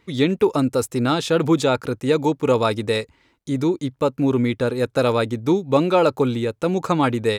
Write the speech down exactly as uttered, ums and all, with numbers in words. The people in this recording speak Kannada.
ಎಂಟು ಅಂತಸ್ತಿನ ಷಡ್ಭುಜಾಕೃತಿಯ ಗೋಪುರವಾಗಿದೆ, ಇದು ಇಪ್ಪತ್ಮೂರು ಮೀಟರ್ ಎತ್ತರವಾಗಿದ್ದು ಬಂಗಾಳ ಕೊಲ್ಲಿಯತ್ತ ಮುಖ ಮಾಡಿದೆ.